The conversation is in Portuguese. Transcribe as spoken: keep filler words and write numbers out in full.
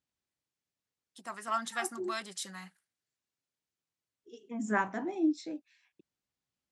Que talvez ela não tivesse no budget, né? E exatamente.